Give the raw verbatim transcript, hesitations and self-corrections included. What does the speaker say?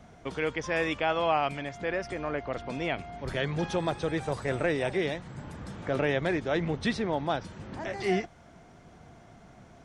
Yo creo que se ha dedicado a menesteres que no le correspondían. Porque hay muchos más chorizos que el rey aquí, ¿eh? Que el rey emérito, hay muchísimos más. Eh, y